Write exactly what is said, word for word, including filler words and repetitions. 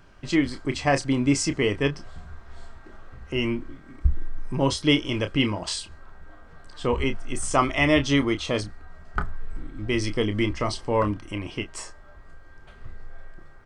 which, is, which has been dissipated in mostly in the P MOS. So it, it's some energy which has basically been transformed in heat.